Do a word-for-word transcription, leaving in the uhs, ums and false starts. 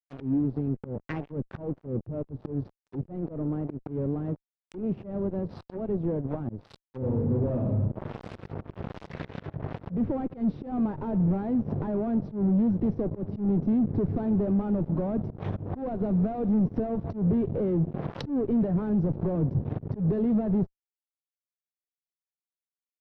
using for agricultural purposes. We thank God Almighty for your life. Can you share with us what is your advice for the world? Before I can share my advice, I want to use this opportunity to thank the man of God who has availed himself to be a tool in the hands of God to deliver this